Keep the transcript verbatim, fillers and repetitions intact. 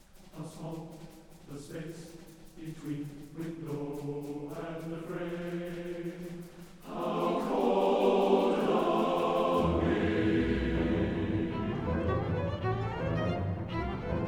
A song, the space between window and the frame. How cold are we?